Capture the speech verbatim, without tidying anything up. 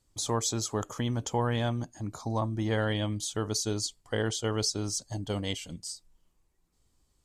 Sources were crematorium and columbarium services, prayer services, and donations.